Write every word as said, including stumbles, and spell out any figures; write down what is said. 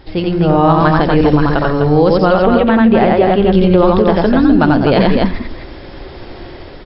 Sing dong, masa di rumah terus, walaupun cuma diajakin gini doang tuh udah seneng banget ya.